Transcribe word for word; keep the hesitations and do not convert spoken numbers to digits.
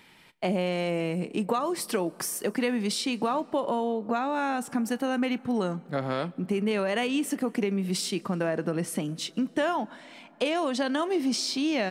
É, igual os Strokes. Eu queria me vestir igual, igual as camisetas da Mary Poulain. Uhum. Entendeu? Era isso que eu queria me vestir quando eu era adolescente. Então, eu já não me vestia